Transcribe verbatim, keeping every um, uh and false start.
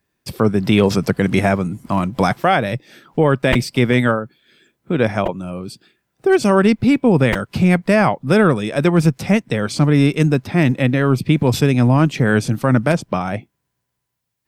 for the deals that they're going to be having on Black Friday or Thanksgiving or who the hell knows. There's already people there camped out. Literally, there was a tent there, somebody in the tent, and there was people sitting in lawn chairs in front of Best Buy.